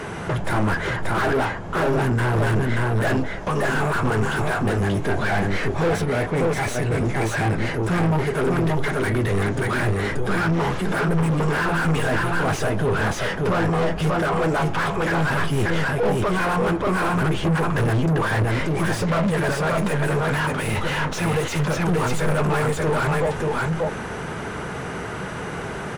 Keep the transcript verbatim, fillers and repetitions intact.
pertama adalah alan-alan dan pengalaman kita dengan Tuhan. Oh saudaraku yang kasih dan Tuhan, Tuhan mau kita lebih dekat lagi dengan Tuhan. Tuhan mau kita lebih mengalami lagi kuasa Tuhan. Tuhan mau kita mendapatkan lagi oh pengalaman-pengalaman hidup dengan Tuhan. Itu sebabnya kalau kita bilang apa ya, saya udah cinta Tuhan, saya udah melayani Tuhan, Tuhan kok